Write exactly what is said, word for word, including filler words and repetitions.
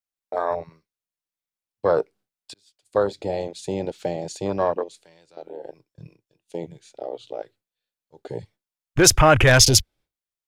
Um, but just the first game, seeing the fans, seeing all those fans out there in, in, in Phoenix, I was like, okay. This podcast is